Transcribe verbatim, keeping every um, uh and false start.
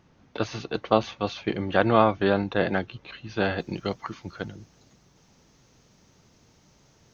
Das ist etwas, was wir im Januar während der Energiekrise hätten überprüfen können.